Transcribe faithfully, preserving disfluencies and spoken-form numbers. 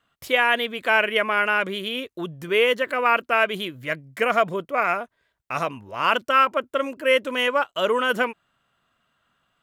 तथ्यानि विकार्यमाणाभिः उद्वेजकवार्ताभिः व्यग्रः भूत्वा अहं वार्तापत्रं क्रेतुमेव अरुणधम्।